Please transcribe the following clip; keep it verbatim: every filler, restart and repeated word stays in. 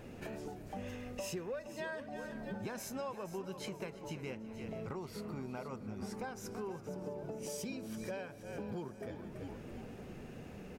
Сегодня я снова буду читать тебе русскую народную сказку «Сивка-бурка».